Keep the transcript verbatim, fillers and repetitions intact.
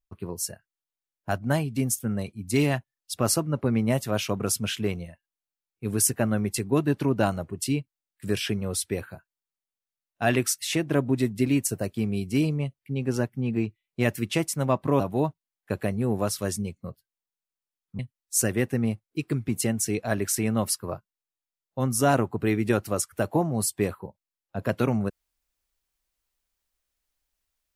сталкивался. Одна единственная идея способна поменять ваш образ мышления, и вы сэкономите годы труда на пути к вершине успеха. Алекс щедро будет делиться такими идеями, книга за книгой, и отвечать на вопрос того, как они у вас возникнут. Советами и компетенцией Алекса Яновского. Он за руку приведет вас к такому успеху, о котором вы